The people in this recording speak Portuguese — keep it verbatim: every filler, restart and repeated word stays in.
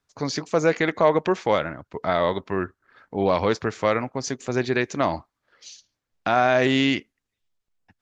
consigo fazer aquele com a alga por fora, né? A alga por, o arroz por fora eu não consigo fazer direito, não. Aí